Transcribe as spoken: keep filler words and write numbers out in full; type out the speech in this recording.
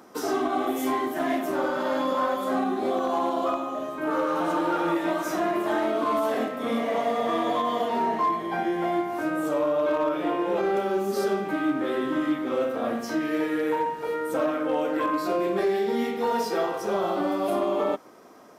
在我人生的每一个小站。